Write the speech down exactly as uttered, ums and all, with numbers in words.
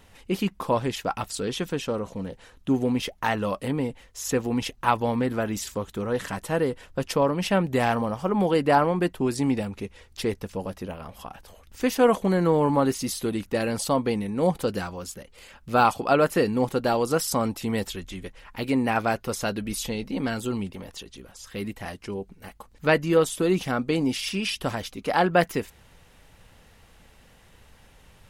یکی کاهش و افزایش فشار خونه، دومیش علائم، سومیش عوامل و ریسک فاکتورهای خطره و چهارمیش هم درمانه. حالا موقع درمان به توضیح میدم که چه اتفاقاتی رقم خواهد خورد. فشار خون نرمال سیستولیک در انسان بین نه تا دوازده و خب البته نه تا دوازده سانتی متر جیوه. اگه نود تا صد و بیست شنیدی منظور میلی متر جیوه است، خیلی تعجب نکن. و دیاستولیک هم بین شش تا هشت که البته